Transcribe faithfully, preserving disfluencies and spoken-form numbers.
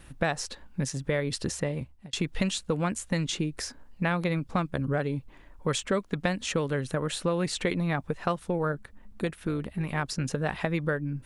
best, Missus Bear used to say, as she pinched the once thin cheeks, now getting plump and ruddy, or stroked the bent shoulders that were slowly straightening up with healthful work, good food, and the absence of that heavy burden